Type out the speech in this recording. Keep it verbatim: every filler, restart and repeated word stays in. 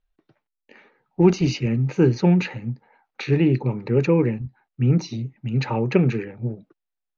巫继贤，字宗臣，直隶广德州人，民籍，明朝政治人物。